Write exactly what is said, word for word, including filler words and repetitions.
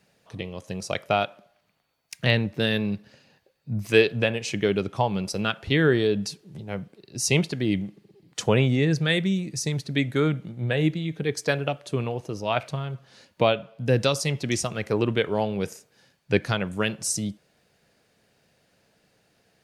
or things like that. And then the, then it should go to the Commons. And that period, you know, seems to be twenty years maybe, seems to be good. Maybe you could extend it up to an author's lifetime. But there does seem to be something a little bit wrong with the kind of rent seek